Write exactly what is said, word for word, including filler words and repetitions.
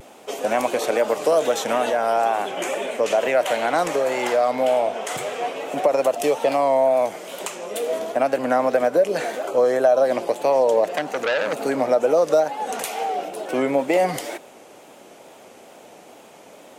Tenemos que salir a por todas, pues si no ya los de arriba están ganando y llevamos un par de partidos que no, que no terminábamos de meterle. Hoy la verdad que nos costó bastante otra vez, tuvimos la pelota, estuvimos bien.